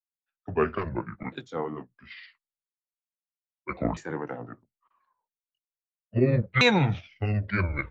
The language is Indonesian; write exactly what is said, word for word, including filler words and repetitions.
kebaikan bagiku itu jauh lebih egois daripada hal itu. Mungkin, mungkin nih,